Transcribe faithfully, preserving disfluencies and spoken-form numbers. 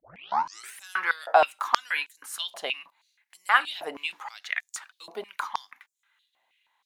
founder of Connery Consulting, and now you have a new project, OpenComp.